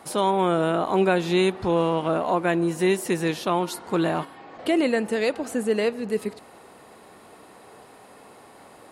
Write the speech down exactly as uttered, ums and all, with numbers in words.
sont euh, engagés pour euh, organiser ces échanges scolaires. Quel est l'intérêt pour ces élèves d'effectuer